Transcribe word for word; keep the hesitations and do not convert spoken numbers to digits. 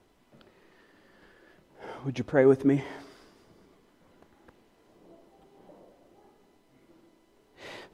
Would you pray with me?